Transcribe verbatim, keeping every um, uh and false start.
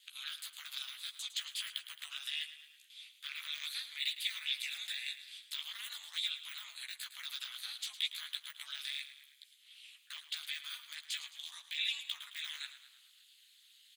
வழங்கப்படுவதாக குற்றம் சாட்டப்பட்டுள்ளது. பரவலாக மெடிக்கேரில் இருந்து தவறான முறையில் பணம் எடுக்கப்படுவதாக சுட்டிக்காட்டப்பட்டுள்ளது. டாக்டர் வெபர் மற்றும் ஒரு பில்லிங் தொடர்பிலான